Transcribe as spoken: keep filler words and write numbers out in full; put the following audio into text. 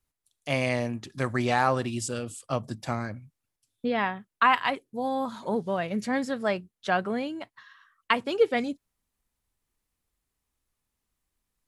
and the realities of of the time. Yeah, I, I, well, oh boy, in terms of like juggling, I think if anything,